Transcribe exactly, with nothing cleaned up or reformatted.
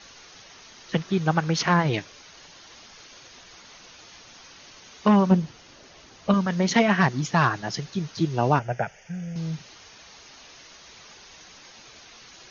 ฉันกินแล้วมันไม่ใช่อ่ะเออมันเออมันไม่ใช่อาหารอีสานนะฉันกินกินแล้วอ่ะมันแบบอืม